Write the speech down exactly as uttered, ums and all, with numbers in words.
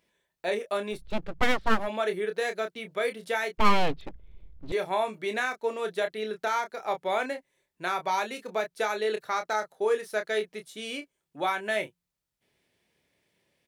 एहि अनिश्चितता सँ हमर हृदय गति बढ़ि जाइत अछि जे हम बिना कोनो जटिलताक अपन नाबालिग बच्चा लेल खाता खोलि सकैत छी वा नहि।